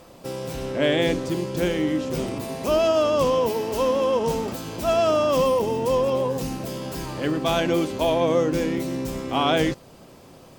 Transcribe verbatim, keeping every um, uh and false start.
and temptation. Oh, oh, oh, oh. Everybody knows heartache. I